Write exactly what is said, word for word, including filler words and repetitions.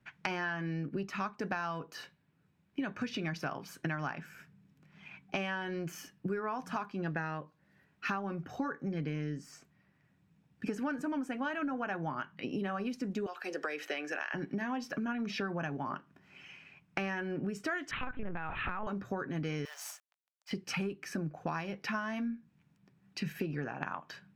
and we talked about, you know, pushing ourselves in our life. And we were all talking about how important it is, because one, someone was saying, well, I don't know what I want. You know, I used to do all kinds of brave things, and, I, and now I just, I'm not even sure what I want. And we started talking about how important it is to take some quiet time to figure that out.